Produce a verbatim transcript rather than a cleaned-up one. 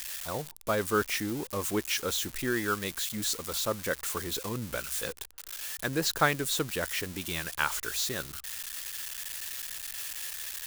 by virtue of which a superior makes use of a subject for his own benefit, and this kind of subjection began after sin.